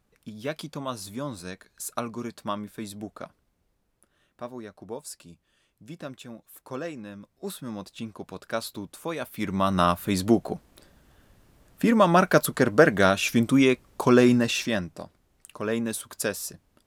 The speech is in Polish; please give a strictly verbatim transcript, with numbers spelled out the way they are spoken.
Jaki to ma związek z algorytmami Facebooka? Paweł Jakubowski, witam Cię w kolejnym, ósmym odcinku podcastu Twoja firma na Facebooku. Firma Marka Zuckerberga świętuje kolejne święto, kolejne sukcesy.